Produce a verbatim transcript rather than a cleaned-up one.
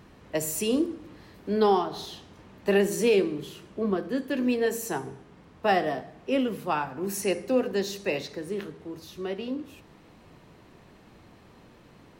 Assim, nós trazemos uma determinação para elevar o setor das pescas e recursos marinhos